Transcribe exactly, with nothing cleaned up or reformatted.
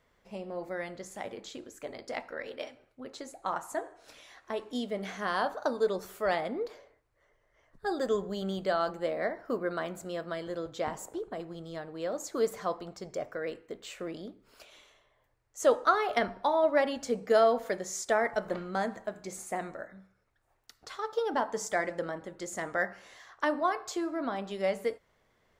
came over and decided she was going to decorate it, which is awesome. I even have a little friend, a little weenie dog there who reminds me of my little Jaspy, my weenie on wheels, who is helping to decorate the tree. So I am all ready to go for the start of the month of December. Talking about the start of the month of December, I want to remind you guys that